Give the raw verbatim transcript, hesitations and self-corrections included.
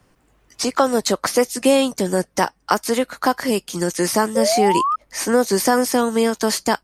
事故の直接原因となった圧力隔壁のずさんな修理、そのずさんさを見落とした